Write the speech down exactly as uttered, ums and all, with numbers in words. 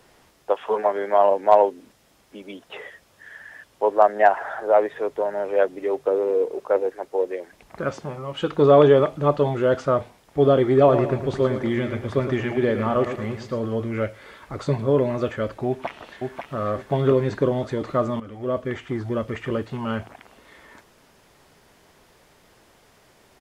tá forma by malo, malo by byť podľa mňa závisí od toho, že ak bude ukázať na pódium. Jasne, no všetko záleží na tom, že ak sa podarí vydalať ten posledný týždeň, ten posledný týždeň bude aj náročný z toho dôvodu, že ak som hovoril na začiatku, v pondelok neskoro noci odchádzame do Budapešti, z Budapešti letíme